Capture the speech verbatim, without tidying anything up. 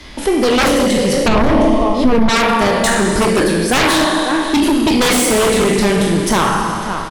If the list into his phone, he remarked that to complete the transaction, it would be necessary to return to the town.